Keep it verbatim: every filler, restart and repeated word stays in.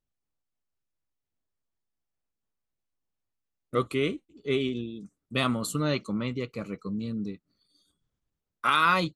Ok, el- veamos, una de comedia que recomiende. Ay,